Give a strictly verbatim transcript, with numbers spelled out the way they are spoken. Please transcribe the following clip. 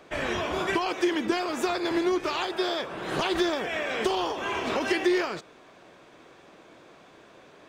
To ti mi delaš zadnja minuta, ajde, ajde, to, ok, Dijaš.